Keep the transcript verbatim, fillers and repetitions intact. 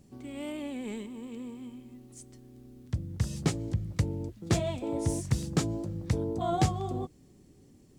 danced. Yes. Oh.